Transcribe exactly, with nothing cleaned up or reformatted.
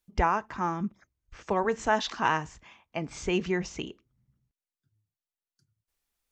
dot com forward slash class and save your seat.